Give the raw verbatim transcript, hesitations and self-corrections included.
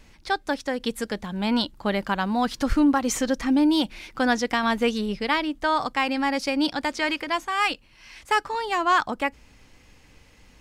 ちょっと一息つくために、これからもう一踏ん張りするために、この時間はぜひふらりとおかえりマルシェにお立ち寄りください。さあ、今夜はお客